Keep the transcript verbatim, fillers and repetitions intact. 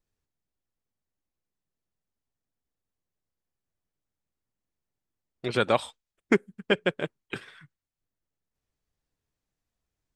J'adore.